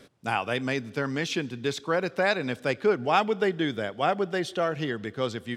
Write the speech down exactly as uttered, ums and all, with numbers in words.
Now, they made it their mission to discredit that, and if they could, why would they do that? Why would they start here? Because if you